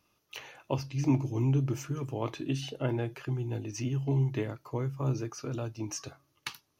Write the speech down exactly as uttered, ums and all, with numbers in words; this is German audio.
Aus diesem Grunde befürworte ich eine Kriminalisierung der Käufer sexueller Dienste.